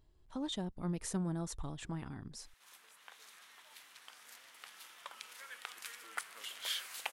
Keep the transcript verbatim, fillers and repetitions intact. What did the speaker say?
Polish up or make someone else polish my arms.